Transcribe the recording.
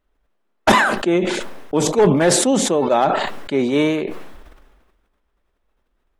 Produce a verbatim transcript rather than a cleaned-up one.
कि उसको महसूस होगा कि ये